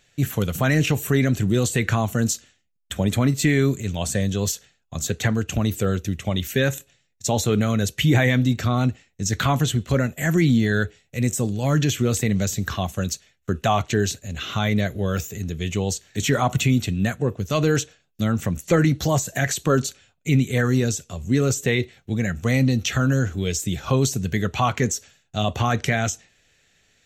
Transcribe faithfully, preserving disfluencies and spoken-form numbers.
for the Financial Freedom Through Real Estate Conference twenty twenty-two in Los Angeles on September twenty-third through twenty-fifth. It's also known as P I M D Con. It's a conference we put on every year, and it's the largest real estate investing conference for doctors and high net worth individuals. It's your opportunity to network with others, learn from thirty plus experts in the areas of real estate. We're going to have Brandon Turner, who is the host of the Bigger Pockets uh, podcast.